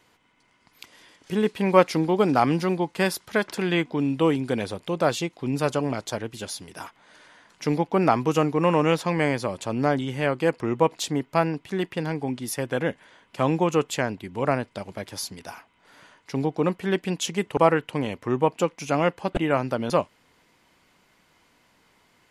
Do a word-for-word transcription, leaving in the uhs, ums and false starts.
필리핀과 중국은 남중국해 스프래틀리 군도 인근에서 또다시 군사적 마찰을 빚었습니다. 중국군 남부전군은 오늘 성명에서 전날 이 해역에 불법 침입한 필리핀 항공기 세 대를 경고 조치한 뒤 몰아냈다고 밝혔습니다. 중국군은 필리핀 측이 도발을 통해 불법적 주장을 퍼뜨리려 한다면서